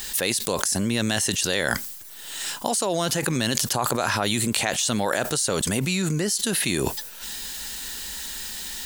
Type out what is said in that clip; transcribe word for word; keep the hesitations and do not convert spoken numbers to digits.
Facebook. Send me a message there. Also, I want to take a minute to talk about how you can catch some more episodes. Maybe you've missed a few.